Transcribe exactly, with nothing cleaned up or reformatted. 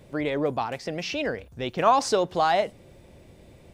everyday robotics and machinery. They can also apply it